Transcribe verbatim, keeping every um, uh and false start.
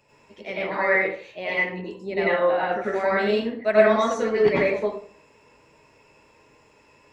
and art and, you know, uh, performing, but I'm also really grateful